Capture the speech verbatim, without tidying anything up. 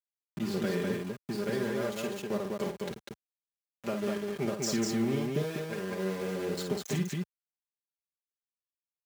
Israele. Israele nasce nel quarantotto dalle Nazioni Unite, eh, sconfitte